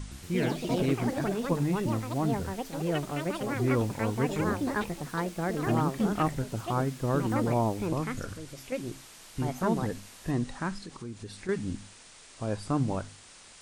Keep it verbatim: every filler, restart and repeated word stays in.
Here, save an exclamation of wonder. View original. View original. Looking up at the high garden wall. Looking up at the high garden wall above her. Beheld it fantastically bestridden by a somewhat